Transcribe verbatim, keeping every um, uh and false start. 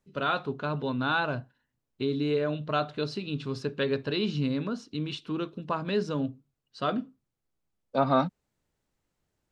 prato, o carbonara, ele é um prato que é o seguinte, você pega três gemas e mistura com parmesão, sabe? Aham.